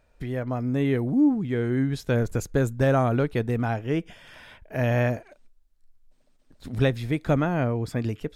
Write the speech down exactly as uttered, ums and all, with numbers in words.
Puis à un moment donné, ouh, il y a eu cette, cette espèce d'élan-là qui a démarré. Euh, vous la vivez comment euh, au sein de l'équipe?